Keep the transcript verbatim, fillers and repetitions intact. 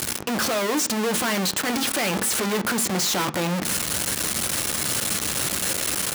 Enclosed, you will find twenty francs for your Christmas shopping.